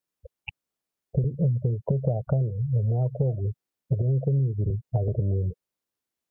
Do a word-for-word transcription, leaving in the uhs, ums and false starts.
Kuri omu kwezi kwa kane omwaka ogu ogw'enkumi ibiri abiri n'emwe